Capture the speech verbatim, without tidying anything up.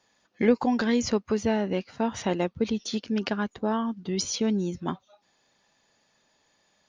Le Congrès s'opposa avec force à la politique migratoire du sionisme.